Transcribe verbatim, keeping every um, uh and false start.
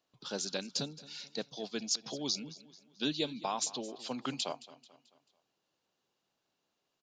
Präsidenten der Provinz Posen William Barstow von Guenther.